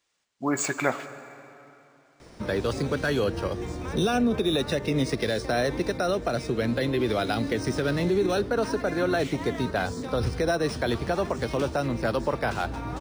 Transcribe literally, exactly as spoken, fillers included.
Oui, c'est clair. treinta y dos cincuenta y ocho. La Nutrileche aquí ni siquiera está etiquetado para su venta individual, aunque sí se vende individual, pero se perdió la etiquetita. Entonces queda descalificado porque solo está anunciado por caja.